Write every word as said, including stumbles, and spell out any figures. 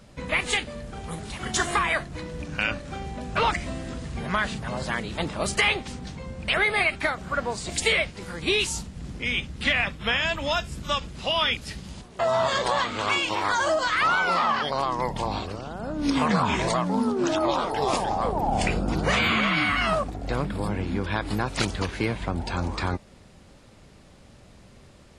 Attention! Room temperature fire! Huh? Look! The marshmallows aren't even toasting! They remain at comfortable sixty-eight degrees! Egad, man, what's the point? Don't worry, you have nothing to fear from Tung Tung.